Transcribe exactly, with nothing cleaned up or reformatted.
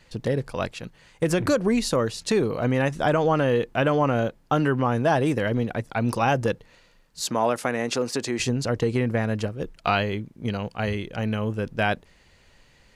So data collection. It's a good resource too. I mean, I I don't want to I don't want to undermine that either. I mean, I, I'm glad that smaller financial institutions are taking advantage of it. I you know I I know that that